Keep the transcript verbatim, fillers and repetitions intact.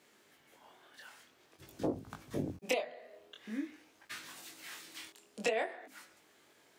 There. Hmm? There.